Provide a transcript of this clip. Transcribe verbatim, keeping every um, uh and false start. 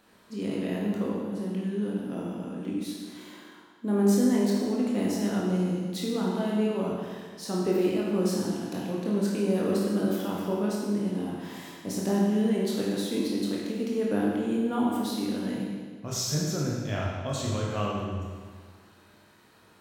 de er i verden på, altså lyd og, og, og lys. Når man sidder i en skoleklasse og med tyve andre elever, som bevæger på sig, og der lugter måske af ostemad fra frokosten, eller altså der er lydindtryk og synsindtryk, det kan de her børn blive enormt forstyrret af. Og sensorerne er også i høj grad